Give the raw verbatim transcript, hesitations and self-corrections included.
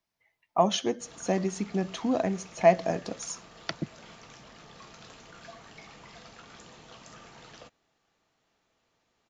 Auschwitz sei die Signatur eines Zeitalters.